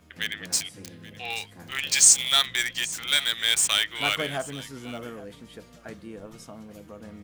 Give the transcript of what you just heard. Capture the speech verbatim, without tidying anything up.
benim için. O öncesinden beri getirilen emeğe saygı var. Not quite happiness is another relationship idea of a song that I brought in.